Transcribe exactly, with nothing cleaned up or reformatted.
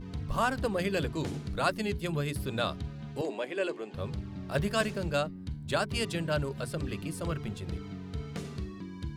భారత మహిళలకు ప్రాతినిధ్యం వహిస్తున్న ఓ మహిళల బృందం అధికారికంగా జాతీయ జెండాను అసెంబ్లీకి సమర్పించింది.